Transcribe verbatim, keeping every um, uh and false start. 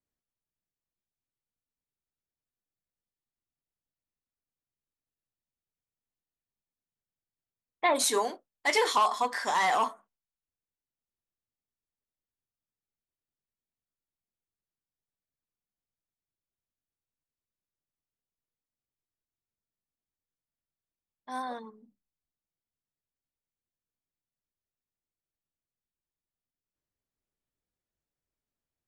袋熊，哎，这个好好可爱哦。嗯，